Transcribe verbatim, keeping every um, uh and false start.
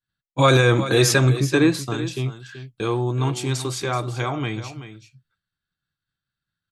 Olha, esse é muito interessante, hein? Eu não tinha associado realmente.